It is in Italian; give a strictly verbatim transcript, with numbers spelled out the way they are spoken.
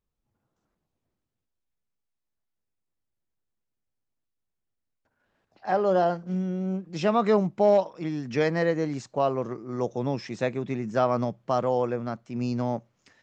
Allora, mh, diciamo che un po' il genere degli squallor lo conosci, sai che utilizzavano parole un attimino